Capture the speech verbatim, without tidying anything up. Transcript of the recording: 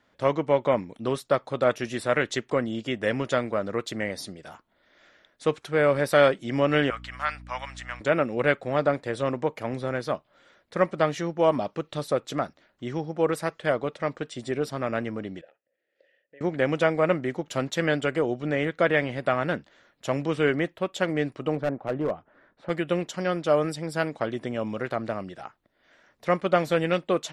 더그 버검 노스다코다 주지사를 집권 이 기 내무장관으로 지명했습니다. 소프트웨어 회사 임원을 역임한 버검 지명자는 올해 공화당 대선 후보 경선에서 트럼프 당시 후보와 맞붙었었지만 이후 후보를 사퇴하고 트럼프 지지를 선언한 인물입니다. 미국 내무장관은 미국 전체 면적의 오분의 일가량에 해당하는 정부 소유 및 토착 및 부동산 관리와 석유 등 천연자원 생산 관리 등의 업무를 담당합니다. 트럼프 당선인은 또